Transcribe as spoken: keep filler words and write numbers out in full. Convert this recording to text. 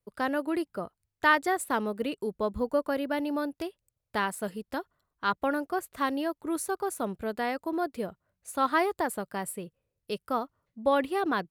ଦୋକାନଗୁଡ଼ିକ ତାଜା ସାମଗ୍ରୀ ଉପଭୋଗ କରିବା ନିମନ୍ତେ, ତା ସହିତ ଆପଣଙ୍କ ସ୍ଥାନୀୟ କୃଷକ ସମ୍ପ୍ରଦାୟକୁ ମଧ୍ୟ ସହାୟତା ସକାଶେ ଏକ ବଢ଼ିଆ ମାଧ୍ୟମ ।